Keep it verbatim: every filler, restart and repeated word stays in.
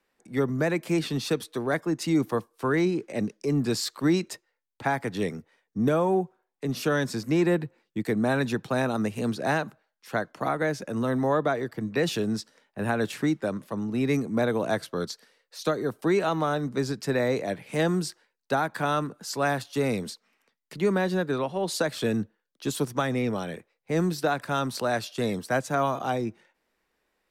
Your medication ships directly to you for free and in discreet packaging. No insurance is needed. You can manage your plan on the Hims app, track progress, and learn more about your conditions and how to treat them from leading medical experts. Start your free online visit today at hims.com slash James. Could you imagine that? There's a whole section just with my name on it. Hims.com slash James. That's how I